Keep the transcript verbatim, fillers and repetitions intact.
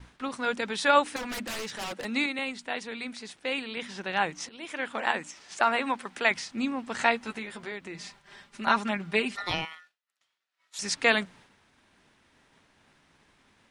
ploeggenoten hebben zoveel medailles gehaald. En nu ineens tijdens de Olympische Spelen liggen ze eruit. Ze liggen er gewoon uit. Ze staan helemaal perplex. Niemand begrijpt wat hier gebeurd is. Vanavond naar de B. Dus kennelijk